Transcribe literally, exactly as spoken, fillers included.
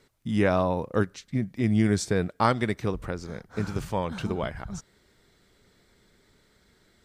yell or in unison, "I'm going to kill the president," into the phone to the White House.